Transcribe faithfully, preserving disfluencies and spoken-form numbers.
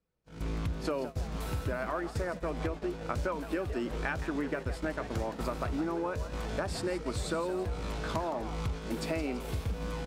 So, did I already say I felt guilty? I felt guilty after we got the snake off the wall because I thought, you know what? That snake was so calm and tame.